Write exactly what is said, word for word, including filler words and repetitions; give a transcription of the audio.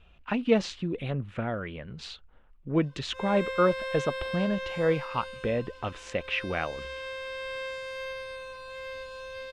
I guess you Anvarians would describe Earth as a planetary hotbed of sexuality.